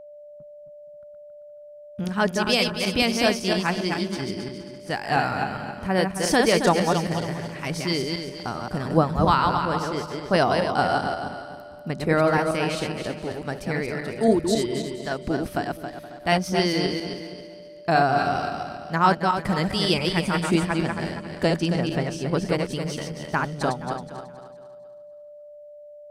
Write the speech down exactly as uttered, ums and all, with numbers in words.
然后即便即便设计它是一直在呃它的设计的中心可能还是呃可能文化或者是会有呃 materialization 的部分 material 就物质的部分，但是呃然后可能第一眼看上去它可能跟精神分析或是跟精神大众